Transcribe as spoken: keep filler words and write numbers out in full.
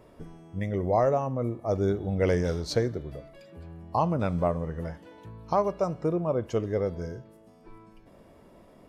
நீங்கள் வாழாமல் அது உங்களை அது செய்துவிடும். ஆமென் அன்பானவர்களே. ஆகத்தான் திருமறை சொல்கிறது,